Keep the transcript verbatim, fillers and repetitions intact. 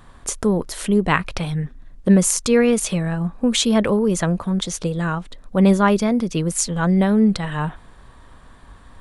Thoughts flew back to him, the mysterious hero who she had always unconsciously loved when his identity was still unknown to her.